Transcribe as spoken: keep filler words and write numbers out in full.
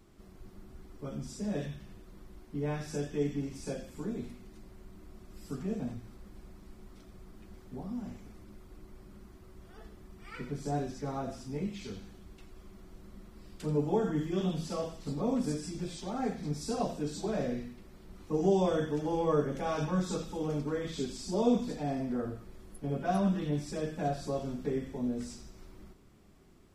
But instead, he asks that they be set free, forgiven. Why? Because that is God's nature. When the Lord revealed himself to Moses, he described himself this way. The Lord, the Lord, a God merciful and gracious, slow to anger, and abounding in steadfast love and faithfulness,